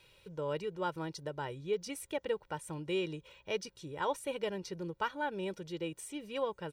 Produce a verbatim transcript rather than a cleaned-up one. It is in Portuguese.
Dório, do Avante da Bahia, disse que a preocupação dele é de que, ao ser garantido no parlamento o direito civil ao casamento,